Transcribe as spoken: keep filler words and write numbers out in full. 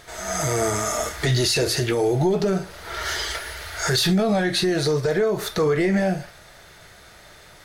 пятьдесят седьмого года. Семен Алексеевич Золотарев в то время